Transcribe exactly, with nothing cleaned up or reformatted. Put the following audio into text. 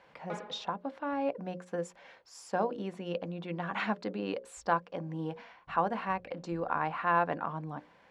because Shopify makes this so easy and you do not have to be stuck in the how the heck do I have an online